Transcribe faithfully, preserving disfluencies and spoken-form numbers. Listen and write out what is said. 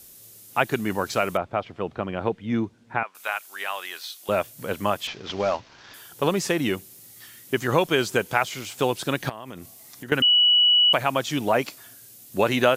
I couldn't be more excited about Pastor Philip coming. I hope you have that reality as left as much as well. But let me say to you, if your hope is that Pastor Philip's going to come and you're going to by how much you like what he does,